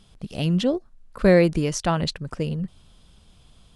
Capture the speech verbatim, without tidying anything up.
The angel? Queried the astonished Maclean.